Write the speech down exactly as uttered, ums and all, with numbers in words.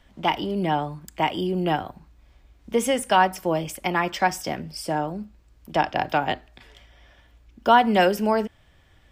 that you know, that you know. This is God's voice, and I trust him, so, dot, dot, dot. God knows more.